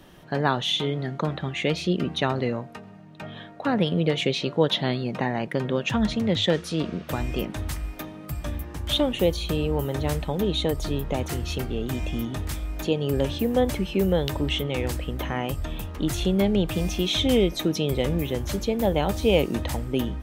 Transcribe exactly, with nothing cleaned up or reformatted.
和老师能共同学习与交流。跨领域的学习过程也带来更多创新的设计与观点。上学期我们将同理设计带进性别议题，建立了 Human to Human 故事内容平台，以期能弭平歧视，促进人与人之间的了解与同理。